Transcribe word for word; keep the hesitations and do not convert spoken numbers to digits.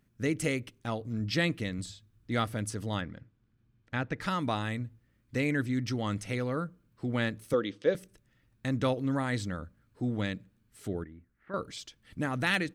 They take Elgton Jenkins, the offensive lineman. At the Combine, they interviewed Juwan Taylor, who went thirty-fifth, and Dalton Risner, who went forty-first. Now, that is